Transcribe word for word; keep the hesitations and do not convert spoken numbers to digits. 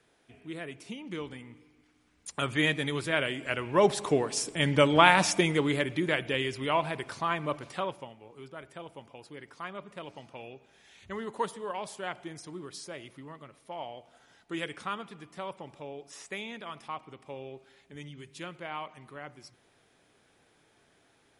We had a team building event, and it was at a at a ropes course. And the last thing that we had to do that day is we all had to climb up a telephone pole. It was about a telephone pole, so we had to climb up a telephone pole. And we, of course, we were all strapped in, so we were safe. We weren't going to fall. But you had to climb up to the telephone pole, stand on top of the pole, and then you would jump out and grab this